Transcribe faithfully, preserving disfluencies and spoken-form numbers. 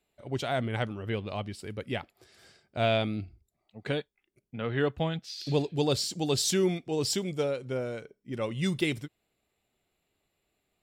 which I, I mean I haven't revealed it obviously, but yeah. Um, okay. No hero points. We'll we'll we'll assume we'll assume the the you know you gave the